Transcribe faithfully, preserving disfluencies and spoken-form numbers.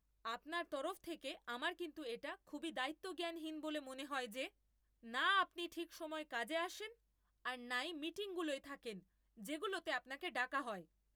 আপনার তরফ থেকে আমার কিন্তু এটা খুবই দায়িত্বজ্ঞানহীন বলে মনে হয় যে, না আপনি ঠিক সময়ে কাজে আসেন আর নাই মিটিংগুলোয় থাকেন যেগুলোতে আপনাকে ডাকা হয়।